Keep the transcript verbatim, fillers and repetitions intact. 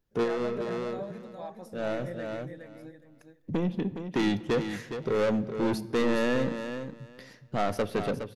तो ठीक है, तो हम पूछते हैं। हाँ, सबसे चल